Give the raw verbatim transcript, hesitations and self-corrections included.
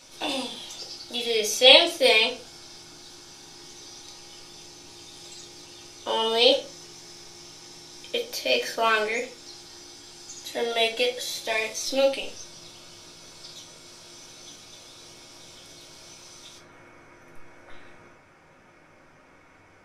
You do the same thing, only it takes longer to make it start smoking.